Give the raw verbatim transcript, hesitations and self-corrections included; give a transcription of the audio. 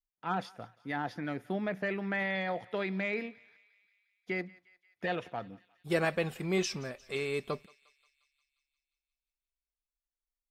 Άστα. Για να συνεννοηθούμε θέλουμε οκτώ email και τέλος πάντων. Για να επενθυμίσουμε, το